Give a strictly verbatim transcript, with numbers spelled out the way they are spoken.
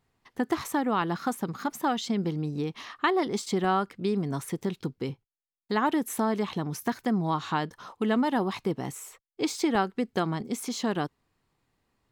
تتحصلوا على خصم خمسة وعشرين بالمية على الاشتراك بمنصة الطبي. العرض صالح لمستخدم واحد ولمرة واحدة بس. اشتراك بيتضمن استشارات